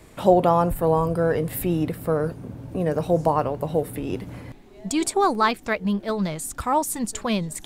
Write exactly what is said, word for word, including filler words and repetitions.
hold on for longer and feed for, you know, the whole bottle, the whole feed. Due to a life-threatening illness, Carlson's twins